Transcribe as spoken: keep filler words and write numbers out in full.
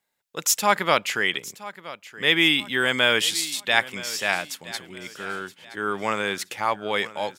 Let's talk about trading. Let's talk about trading. Maybe your M O is just stacking sats once a week, or you're one of those cowboy alt